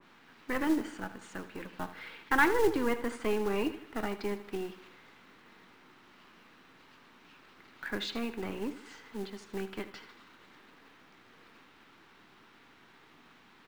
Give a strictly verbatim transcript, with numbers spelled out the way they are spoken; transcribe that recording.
ribbon. This stuff is so beautiful. And I'm going to do it the same way that I did the crocheted lace and just make it